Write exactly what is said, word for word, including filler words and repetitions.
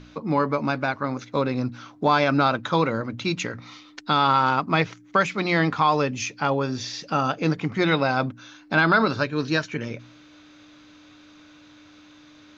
more about my background with coding and why I'm not a coder. I'm a teacher. Uh, my freshman year in college, I was uh, in the computer lab, and I remember this like it was yesterday.